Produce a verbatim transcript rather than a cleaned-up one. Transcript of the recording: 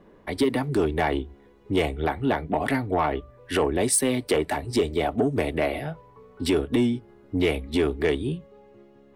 với đám người này, Nhàn lẳng lặng bỏ ra ngoài rồi lấy xe chạy thẳng về nhà bố mẹ đẻ. Vừa đi, Nhàn vừa nghĩ: